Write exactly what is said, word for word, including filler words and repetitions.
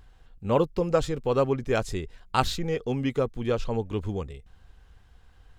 নরোত্তম দাসের পদাবলিতে আছে, আশ্বিনে অম্বিকা পূজা সমগ্র ভুবনে